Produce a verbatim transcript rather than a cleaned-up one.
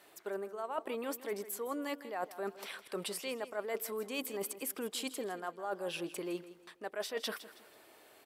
Избранный глава принес традиционные клятвы, в том числе и направлять свою деятельность исключительно на благо жителей. На прошедших